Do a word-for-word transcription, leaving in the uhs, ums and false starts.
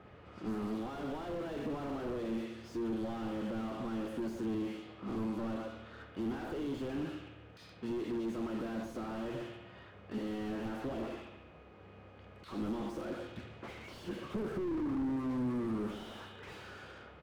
Um, why, why would I go out of my way to lie about my ethnicity? Um, but I'm half Asian, Vietnamese on my dad's side, and half white on my mom's side.